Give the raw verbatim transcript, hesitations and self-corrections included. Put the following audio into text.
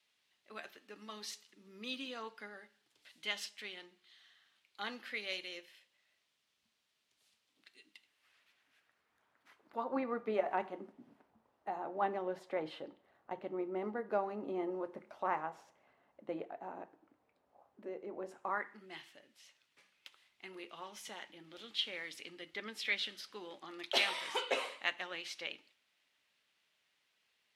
the most mediocre, pedestrian, uncreative. What we were being, I can, uh, one illustration. I can remember going in with the class, the, uh, the it was art methods. And we all sat in little chairs in the demonstration school on the campus at L A State.